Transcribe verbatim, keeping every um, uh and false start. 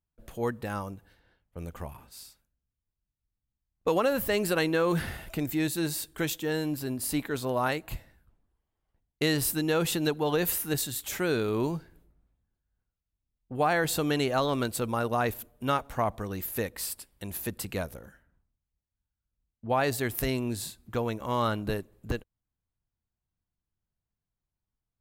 poured down from the cross. But one of the things that I know confuses Christians and seekers alike is the notion that, well, if this is true, why are so many elements of my life not properly fixed and fit together? Why is there things going on that that